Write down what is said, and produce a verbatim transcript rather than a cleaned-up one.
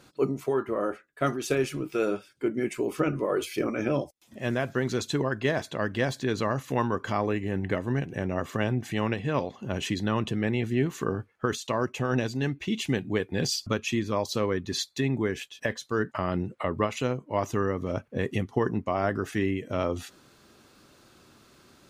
Looking forward to our conversation with a good mutual friend of ours, Fiona Hill. And that brings us to our guest. Our guest is our former colleague in government and our friend, Fiona Hill. Uh, she's known to many of you for her star turn as an impeachment witness, but she's also a distinguished expert on uh, Russia, author of an important biography of